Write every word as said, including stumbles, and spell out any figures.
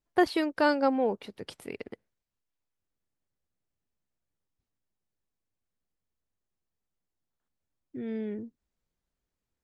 た瞬間がもうちょっときついよね。うん。